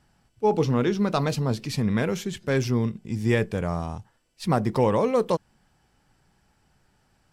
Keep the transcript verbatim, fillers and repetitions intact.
που όπως γνωρίζουμε τα μέσα μαζικής ενημέρωσης παίζουν ιδιαίτερα σημαντικό ρόλο.